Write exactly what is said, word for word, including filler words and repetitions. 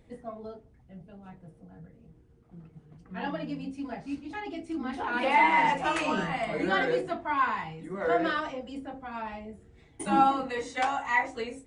it's gonna look and feel like a celebrity. Mm-hmm. I don't want to give you too much. You, you're trying to get too much out yeah, of it. Yeah, you're gonna be surprised. You Come it. out and be surprised. So the show actually